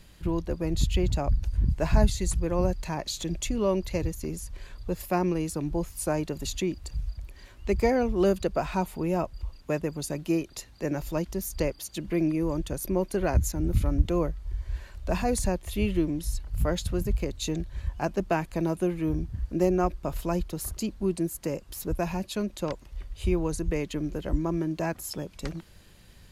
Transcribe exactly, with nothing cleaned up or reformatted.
road that went straight up. The houses were all attached in two long terraces with families on both sides of the street. The girl lived about halfway up, where there was a gate, then a flight of steps to bring you onto a small terrazzo on the front door. The house had three rooms. First was the kitchen, at the back another room, and then up a flight of steep wooden steps with a hatch on top. Here was a bedroom that her mum and dad slept in.